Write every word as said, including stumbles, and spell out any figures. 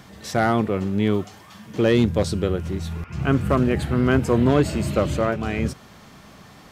sound or new playing possibilities. I'm from the experimental noisy stuff, so my